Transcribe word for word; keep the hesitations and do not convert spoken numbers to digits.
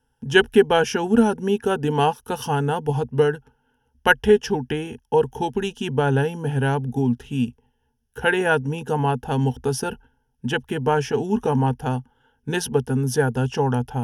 جبکہ باشعور آدمی کا دماغ کا خانہ بہت بڑ، پٹھے چھوٹے اور کھوپڑی کی بالائی محراب گول تھی۔ کھڑے آدمی کا ماتھا مختصر جبکہ باشعور کا ماتھا نسبتاً زیادہ چوڑا تھا۔